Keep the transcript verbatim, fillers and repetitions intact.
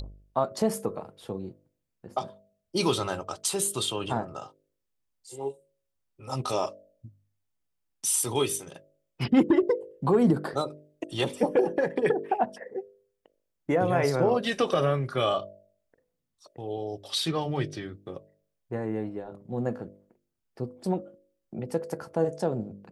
あ、チェスとか将棋ですね。あ、囲碁じゃないのか。チェスと将棋はい。なんだ。なんか、すごいっすね。語彙力。なん、いや、いや、やばい、今の。将棋とかなんか、こう、腰が重いというか、いやいやいや、もうなんか、どっちもめちゃくちゃ語れちゃうんだ